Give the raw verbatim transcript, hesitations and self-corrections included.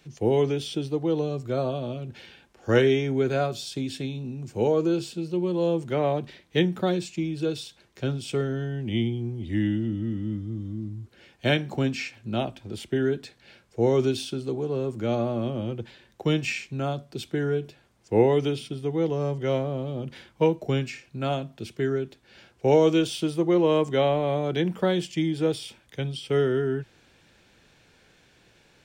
for this is the will of God. Pray without ceasing, for this is the will of God in Christ Jesus concerning you. And quench not the Spirit, for this is the will of God. Quench not the Spirit, for this is the will of God. Oh, quench not the Spirit, for this is the will of God in Christ Jesus concerned.